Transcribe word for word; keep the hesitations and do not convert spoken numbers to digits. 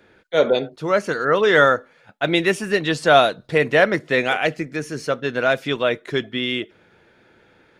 Go ahead, Ben. To what I said earlier, I mean, this isn't just a pandemic thing. I, I think this is something that I feel like could be